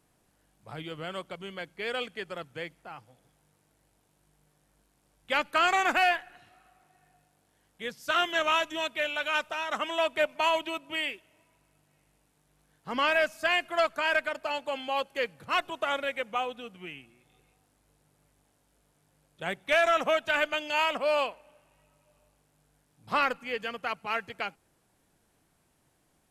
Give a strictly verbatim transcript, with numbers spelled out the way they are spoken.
भाइयों बहनों, कभी मैं केरल की तरफ देखता हूं, क्या कारण है कि साम्यवादियों के लगातार हमलों के बावजूद भी हमारे सैकड़ों कार्यकर्ताओं को मौत के घाट उतारने के बावजूद भी, चाहे केरल हो चाहे बंगाल हो, भारतीय जनता पार्टी का